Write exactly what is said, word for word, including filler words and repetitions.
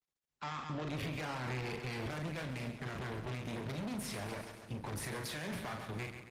a modificare eh, radicalmente la propria politica penitenziaria, in considerazione del fatto che